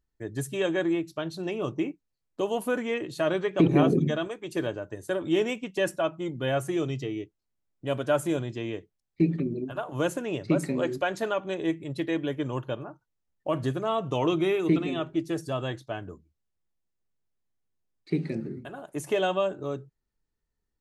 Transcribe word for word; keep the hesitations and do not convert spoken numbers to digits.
जिसकी अगर ये एक्सपेंशन नहीं होती तो वो फिर ये शारीरिक अभ्यास वगैरह में पीछे रह जाते हैं। सिर्फ ये नहीं कि चेस्ट आपकी बयासी होनी चाहिए या पचासी होनी चाहिए, है ना, वैसे नहीं है। बस एक्सपेंशन आपने एक इंची टेप लेके नोट करना, और जितना आप दौड़ोगे उतना ही आपकी चेस्ट ज्यादा एक्सपैंड होगी, ठीक है ना। इसके अलावा